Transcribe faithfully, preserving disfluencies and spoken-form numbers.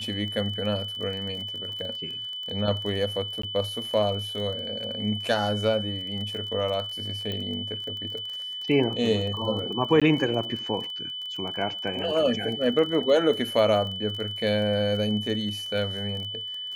vincevi il campionato probabilmente, perché sì. il Napoli ha fatto il passo falso e in casa devi vincere con la Lazio se sei l'Inter, capito? Sì, no, e, ma poi l'Inter è la più forte sulla carta. È, no, no, è proprio quello che fa rabbia, perché da interista ovviamente.